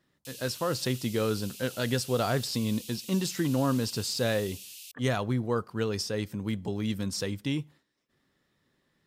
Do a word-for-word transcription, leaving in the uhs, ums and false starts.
As far as safety goes, and I guess what I've seen is industry norm is to say, yeah, we work really safe and we believe in safety.